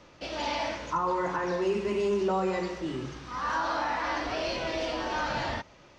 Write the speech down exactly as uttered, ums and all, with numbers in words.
Our unwavering loyalty. Our